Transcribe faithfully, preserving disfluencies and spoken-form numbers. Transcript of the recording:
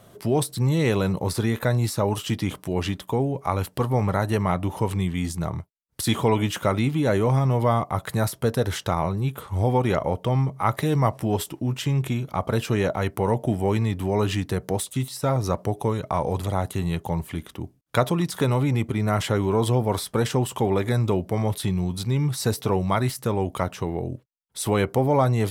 Pôst nie je len o zriekaní sa určitých pôžitkov, ale v prvom rade má duchovný význam. Psychologička Lívia Johanová a kňaz Peter Štálnik hovoria o tom, aké má pôst účinky a prečo je aj po roku vojny dôležité postiť sa za pokoj a odvrátenie konfliktu. Katolícke noviny prinášajú rozhovor s prešovskou legendou pomoci núdznym, sestrou Maristelou Kačovou. Svoje povolanie v